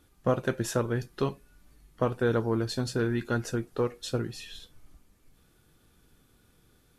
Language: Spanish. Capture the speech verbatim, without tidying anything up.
Parte a pesar de esto, parte de la población se dedica al sector servicios.